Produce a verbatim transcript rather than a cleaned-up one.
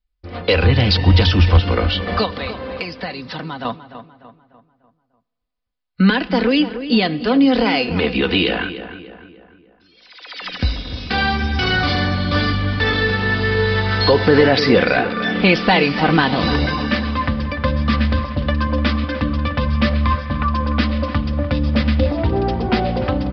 Herrera escucha sus fósforos. COPE. Estar informado. Marta Ruiz y Antonio Ray. Mediodía. COPE de la Sierra. Estar informado.